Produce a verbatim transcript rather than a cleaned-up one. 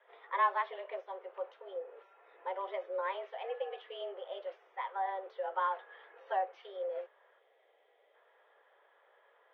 And I was actually looking for something for tweens. My daughter is nine, so anything between the age of seven to about thirteen is